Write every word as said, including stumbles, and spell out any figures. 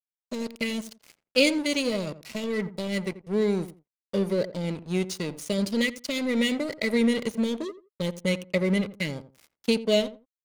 podcast in video, powered by The Groove over on YouTube. So until next time, remember, every minute is mobile. Let's make every minute count. Keep well,